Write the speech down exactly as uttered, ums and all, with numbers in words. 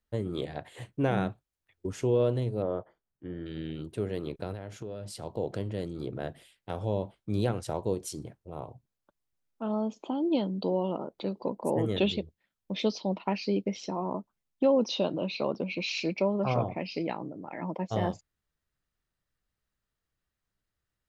问你啊，那嗯，比如说那个，嗯，就是你刚才说小狗跟着你们，然后你养小狗几年了？呃，三年多了，这个狗狗就是三年多。我是从它是一个小幼犬的时候，就是十周的时候啊开始养的嘛，然后它现在啊